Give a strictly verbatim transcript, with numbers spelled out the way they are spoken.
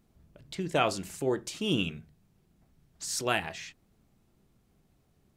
a two thousand fourteen slash